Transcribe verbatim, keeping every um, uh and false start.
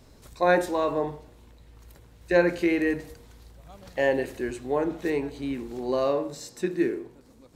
Clients love him, dedicated, and if there's one thing he loves to do,